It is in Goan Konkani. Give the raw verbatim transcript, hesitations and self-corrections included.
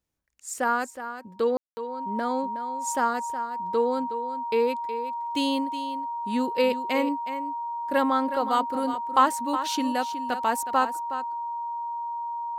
सात दोन णव सात दोन एक तीन युएएन क्रमांक वापरून पासबुक शिल्लक तपासपाक